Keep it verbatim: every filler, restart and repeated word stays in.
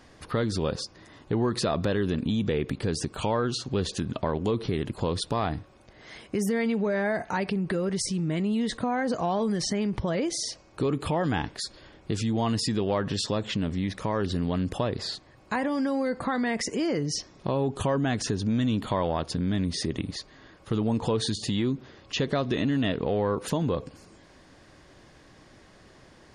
Craigslist. It works out better than eBay because the cars listed are located close by. Is there anywhere I can go to see many used cars all in the same place? Go to CarMax if you want to see the largest selection of used cars in one place. I don't know where CarMax is. Oh, CarMax has many car lots in many cities. For the one closest to you, check out the internet or phone book.